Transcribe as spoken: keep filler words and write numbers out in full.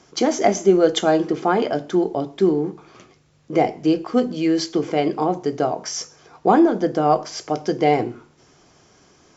Just as they were trying to find a tool or two that they could use to fend off the dogs, one of the dogs spotted them.